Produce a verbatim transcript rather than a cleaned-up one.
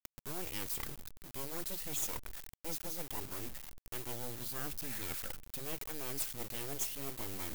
No one answered. They wanted his ship. His was a bumble, and they were resolved to have it, to make amends for the damage he had done them.